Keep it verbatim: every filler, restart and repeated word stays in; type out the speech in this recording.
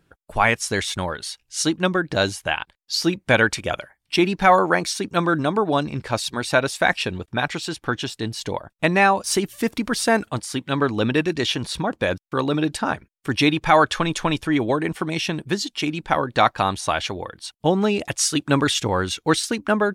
quiets their snores. Sleep Number does that. Sleep better together. J D Power ranks Sleep Number number one in customer satisfaction with mattresses purchased in-store. And now, save fifty percent on Sleep Number limited edition smart beds for a limited time. For J D Power twenty twenty-three award information, visit j d power dot com slash awards. Only at Sleep Number stores or sleep number